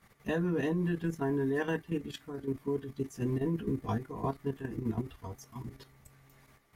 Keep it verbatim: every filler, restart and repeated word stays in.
Er beendete seine Lehrertätigkeit und wurde Dezernent und Beigeordneter im Landratsamt.